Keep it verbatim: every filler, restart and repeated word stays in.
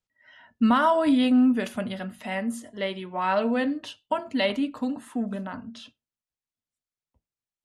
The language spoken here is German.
Mao Ying wird von ihren Fans Lady Whirlwind und Lady Kung Fu genannt.